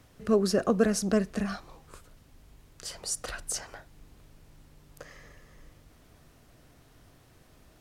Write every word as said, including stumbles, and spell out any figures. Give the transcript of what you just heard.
Pouze obraz Bertramův. Jsem ztracena.